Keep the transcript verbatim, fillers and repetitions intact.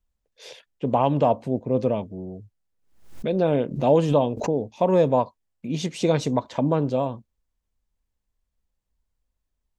좀 마음도 아프고 그러더라고. 맨날 나오지도 않고 하루에 막 스무 시간씩 막 잠만 자.